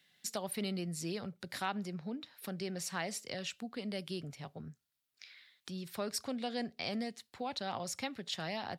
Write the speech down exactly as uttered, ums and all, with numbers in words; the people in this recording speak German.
daraufhin in den See und begraben den Hund, von dem es heißt, er spuke in der Gegend herum. Die Volkskundlerin Annette Porter aus Cambridgeshire